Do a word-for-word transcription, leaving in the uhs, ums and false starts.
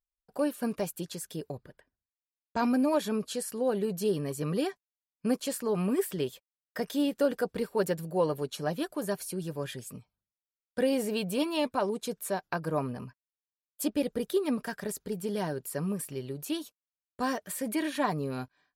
Какой фантастический опыт. Помножим число людей на Земле на число мыслей, какие только приходят в голову человеку за всю его жизнь. Произведение получится огромным. Теперь прикинем, как распределяются мысли людей по содержанию